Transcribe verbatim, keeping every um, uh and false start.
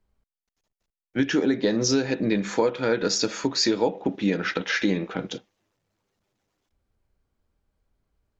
Virtuelle Gänse hätten den Vorteil, dass der Fuchs sie raubkopieren statt stehlen könnte.